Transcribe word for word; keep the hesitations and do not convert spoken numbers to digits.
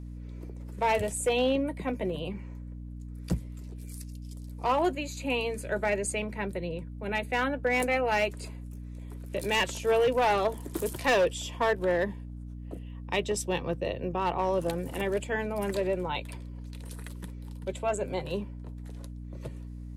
by the same company. All of these chains are by the same company. When I found the brand I liked that matched really well with Coach hardware, I just went with it and bought all of them, and I returned the ones I didn't like, which wasn't many.